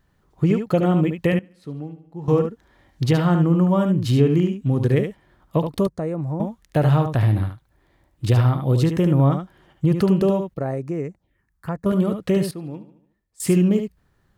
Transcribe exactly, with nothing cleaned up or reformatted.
ᱦᱩᱭᱩᱜ ᱠᱟᱱᱟ ᱢᱤᱫᱴᱮᱱ ᱥᱩᱢᱩᱝ ᱠᱩᱦᱚᱨ ᱡᱟᱦᱟᱸ ᱱᱩᱱᱩᱣᱟᱱ ᱡᱤᱭᱟᱹᱞᱤ ᱢᱩᱫᱽᱨᱮ ᱚᱠᱛᱚ ᱛᱟᱭᱚᱢ ᱦᱚᱸ ᱴᱟᱨᱦᱟᱣ ᱛᱟᱦᱮᱱᱟ, ᱡᱟᱦᱟᱸ ᱚᱡᱮᱛᱮ ᱱᱚᱣᱟ ᱧᱩᱛᱩᱢ ᱫᱚ ᱯᱨᱟᱭᱜᱮ ᱠᱷᱟᱴᱚ ᱧᱚᱜ ᱛᱮ ᱥᱩᱢᱩᱝ ᱥᱤᱞᱢᱤᱠ